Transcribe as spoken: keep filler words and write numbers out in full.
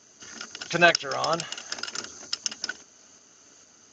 connector on.